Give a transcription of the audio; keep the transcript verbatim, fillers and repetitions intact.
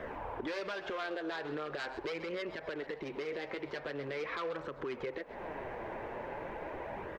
joyɓal cowangal laabi nogas ɓeyde hen capanɗe tati ɓeyda kadi capanɗe nayyi hawra sappo e jeetati